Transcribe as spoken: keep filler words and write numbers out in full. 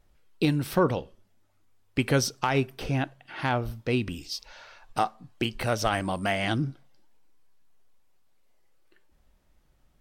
infertile because I can't have babies. Uh, because I'm a man.